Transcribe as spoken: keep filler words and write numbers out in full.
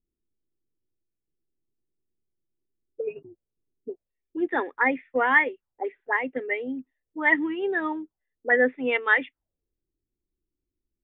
Então, iFly, iFly também não é ruim, não. Mas assim, é mais